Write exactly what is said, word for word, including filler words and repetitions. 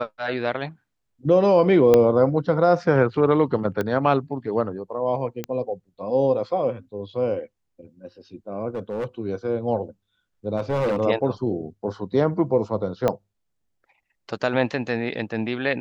pueda ayudarle? No, no, amigo, de verdad, muchas gracias. Eso era lo que me tenía mal porque, bueno, yo trabajo aquí con la computadora, ¿sabes? Entonces, eh, necesitaba que todo estuviese en orden. Gracias de verdad por Entiendo. su, por su tiempo y por su atención. Totalmente entendi- entendible.